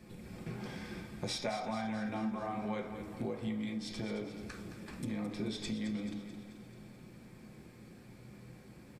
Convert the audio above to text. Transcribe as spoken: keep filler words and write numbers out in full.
a stat line or a number on what what he means to, you know, to this team and